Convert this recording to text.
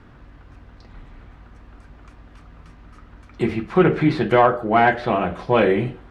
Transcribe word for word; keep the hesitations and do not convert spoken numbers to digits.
If you put a piece of dark wax on a clay,